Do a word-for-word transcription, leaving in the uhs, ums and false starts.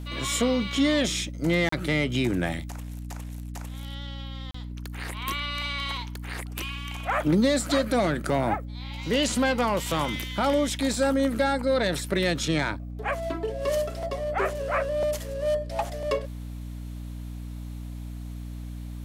sú tiež nejaké divné. Kde ste toľko? Vysmedol som. Halúšky sa mi v Gágore vzpriečia.